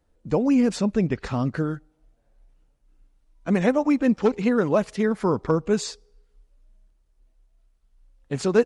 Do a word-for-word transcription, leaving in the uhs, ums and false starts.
don't we have something to conquer? I mean, haven't we been put here and left here for a purpose? And so that